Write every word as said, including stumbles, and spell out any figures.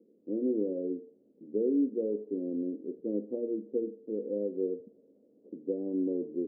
Anyway, there you go, family. It's going to probably take forever to download this